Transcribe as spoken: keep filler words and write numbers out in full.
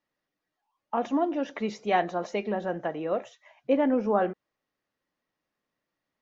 Els monjos cristians als segles anteriors eren usualment